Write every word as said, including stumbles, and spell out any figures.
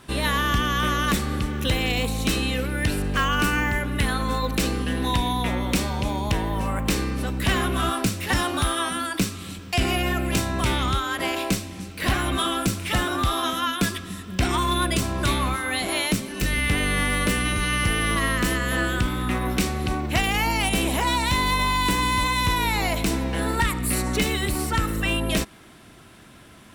Yeah, glaciers are melting more. So come on, come on, everybody. Come on, come on, don't ignore it now. Hey, hey, let's do something.